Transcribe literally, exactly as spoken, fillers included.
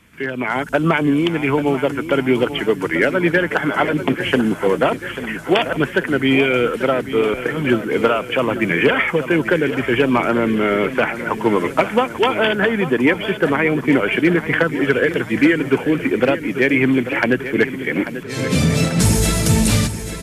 فيها مع المعنيين اللي هم وزاره التربيه ووزاره الشباب والرياضه. لذلك احنا اعلنا انتشال المفاوضات ومسكنا باضراب سينجز الاضراب ان شاء الله بنجاح، وسيكلل بتجمع امام ساحه الحكومه بالقصبه، والهيئه الاداريه باش تجتمع معها يوم اثنين وعشرين لاتخاذ الاجراءات الترتيبيه للدخول في اضراب اداري هم الامتحانات الثلاثي الثاني.